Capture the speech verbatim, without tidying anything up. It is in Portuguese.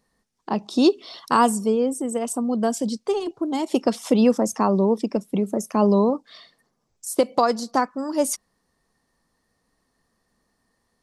Aqui, às vezes, essa mudança de tempo, né? Fica frio, faz calor, fica frio, faz calor. Você pode estar com um